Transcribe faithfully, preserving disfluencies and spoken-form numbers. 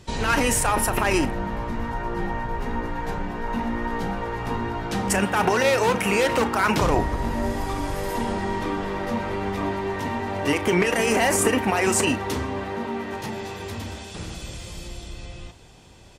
ना ही साफ सफाई। जनता बोले वोट लिए तो काम करो, लेकिन मिल रही है सिर्फ मायूसी।